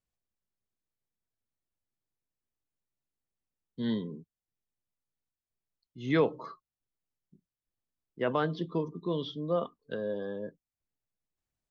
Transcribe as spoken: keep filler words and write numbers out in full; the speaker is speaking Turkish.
Hmm. Yok. Yabancı korku konusunda